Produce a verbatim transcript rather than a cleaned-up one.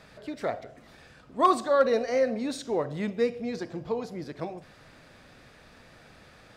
Q-Tractor. Rose Garden and MuseScore. Do you make music, compose music? Come